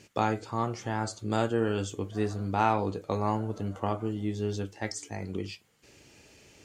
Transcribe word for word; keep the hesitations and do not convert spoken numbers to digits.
By contrast, murderers were disemboweled along with improper users of text language.